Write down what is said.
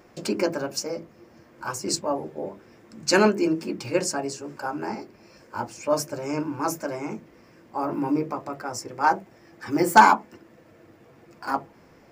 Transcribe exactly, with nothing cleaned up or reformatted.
University की तरफ से आशीष बाबू को जन्मदिन की ढेर सारी शुभकामनाएं। आप स्वस्थ रहें, मस्त रहें और मम्मी पापा का आशीर्वाद हमेशा आप आप